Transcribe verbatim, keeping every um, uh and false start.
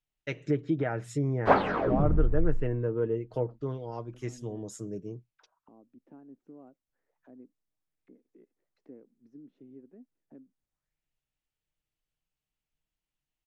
Ekle ki gelsin yani. Vardır değil mi senin de böyle korktuğun o abi kesin Yani olmasın dediğin? abi bir tanesi var. Hani e, e, işte bizim şehirde hani